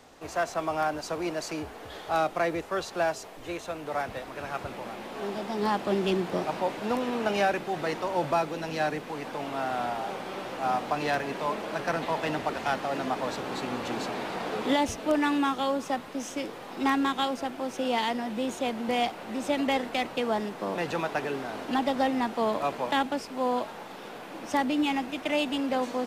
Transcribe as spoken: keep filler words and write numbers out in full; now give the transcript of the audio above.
Isa sa mga nasawi na si uh, Private First Class Jason Durante. Magandang hapon po, ma'am. Magandang hapon din po. Apo, nung nangyari po ba ito o bago nangyari po itong uh, uh, pangyari ito, nagkaroon po kayo ng pagkakataon na makausap po si Jason? Last po nang makausap, si, na makausap po siya, ano, December, December thirty-one po. Medyo matagal na. Matagal na po. Apo. Tapos po, sabi niya, nagtitrading daw po